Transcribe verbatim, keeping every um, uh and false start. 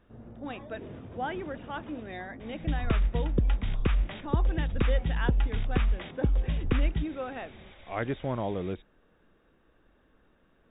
point. But while you were talking there, Nick and I are both chomping at the bit to ask you a question. So, Nick, you go ahead. I just want all our listeners